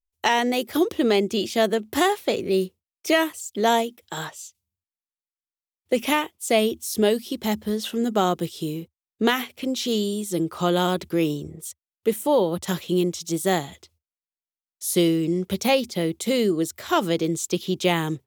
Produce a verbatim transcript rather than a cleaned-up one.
And they complement each other perfectly, just like us. The cats ate smoky peppers from the barbecue, mac and cheese and collard greens, before tucking into dessert. Soon, Potato too was covered in sticky jam,